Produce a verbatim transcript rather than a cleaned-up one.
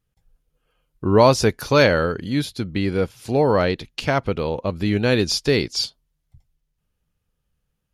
Rosiclare used to be the fluorite capital of the United States.